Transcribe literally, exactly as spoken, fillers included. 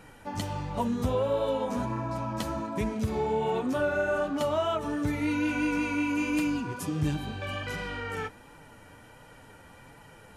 A moment in your memory. It's never